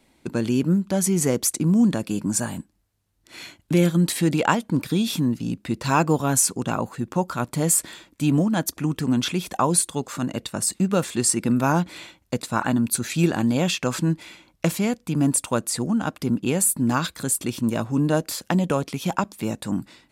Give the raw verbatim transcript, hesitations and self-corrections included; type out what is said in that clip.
überleben, da sie selbst immun dagegen seien. Während für die alten Griechen wie Pythagoras oder auch Hippokrates die Monatsblutungen schlicht Ausdruck von etwas Überflüssigem war, etwa einem zu viel an Nährstoffen, erfährt die Menstruation ab dem ersten nachchristlichen Jahrhundert eine deutliche Abwertung,